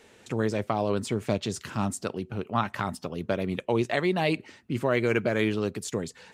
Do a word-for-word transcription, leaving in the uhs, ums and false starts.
stories I follow in Sirfetch is constantly, well, not constantly, but I mean, always every night before I go to bed, I usually look at stories.